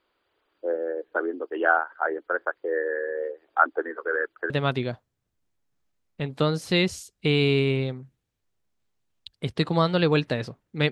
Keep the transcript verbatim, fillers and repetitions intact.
eh, sabiendo que ya hay empresas que han tenido que... que... Temática. Entonces, eh, estoy como dándole vuelta a eso. Me,